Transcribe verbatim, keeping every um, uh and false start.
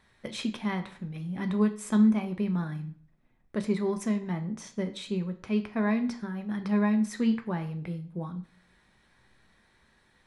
that she cared for me and would someday be mine, but it also meant that she would take her own time and her own sweet way in being won.